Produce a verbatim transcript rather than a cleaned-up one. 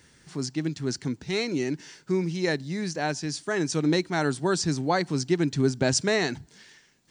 was given to his companion, whom he had used as his friend. And so to make matters worse, his wife was given to his best man.